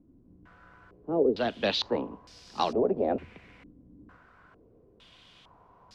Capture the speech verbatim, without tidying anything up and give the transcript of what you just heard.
How is that best thing? I'll do it again.